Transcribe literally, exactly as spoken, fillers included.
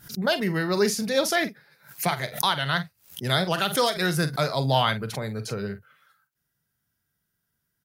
maybe we release some D L C. Fuck it. I don't know. You know, like I feel like there is a, a line between the two.